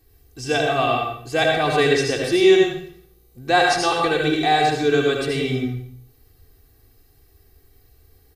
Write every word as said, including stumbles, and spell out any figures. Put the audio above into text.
Zach, uh, Zach Calzada steps in. That's not going to be as good of a team